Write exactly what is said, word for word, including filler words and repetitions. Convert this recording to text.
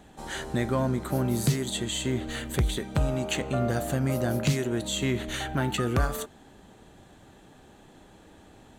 نگاه میکنی زیر چشی، فکر اینی که این دفعه میدم گیر به چی. من که رفت